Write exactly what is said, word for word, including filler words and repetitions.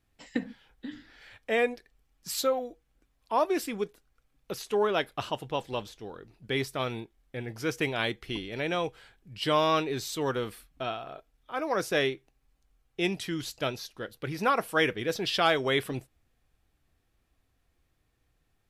And so, obviously, with a story like A Hufflepuff Love Story, based on an existing I P, and I know John is sort of, uh, I don't want to say into stunt scripts, but he's not afraid of it. He doesn't shy away from